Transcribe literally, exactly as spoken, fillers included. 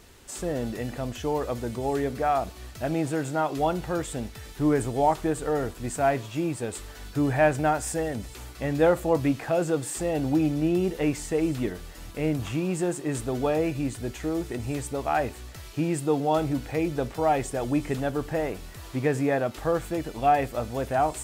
sinned and come short of the glory of God. That means there's not one person who has walked this earth besides Jesus who has not sinned. And therefore, because of sin, we need a Savior. And Jesus is the way, He's the truth, and He's the life. He's the one who paid the price that we could never pay, because He had a perfect life of without